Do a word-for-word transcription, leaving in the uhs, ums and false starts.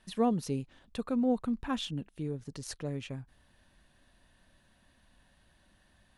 Miss Romsey took a more compassionate view of the disclosure.